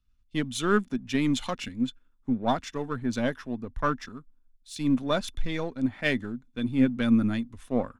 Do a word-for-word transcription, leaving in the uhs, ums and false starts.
He observed that James Hutchings, who watched over his actual departure, seemed less pale and haggard than he had been the night before.